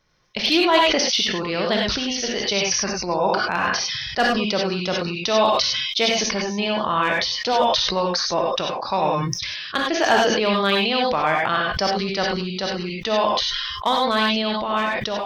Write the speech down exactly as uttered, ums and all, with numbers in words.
If you like this tutorial, then please visit Jessica's blog at w w w dot jessicas nail art dot blogspot dot com and visit us at the online nail bar at w w w dot online nail bar dot com.